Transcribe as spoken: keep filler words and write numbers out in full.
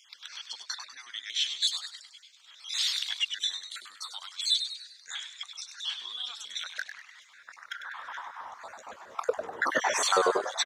for continuity issues like introducing two twice. Nothing like that. So